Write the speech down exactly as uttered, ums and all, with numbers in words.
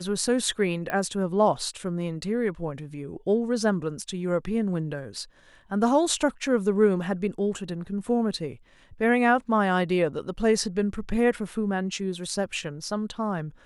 were so screened as to have lost, from the interior point of view, all resemblance to European windows, and the whole structure of the room had been altered in conformity, bearing out my idea that the place had been prepared for Fu Manchu's reception some time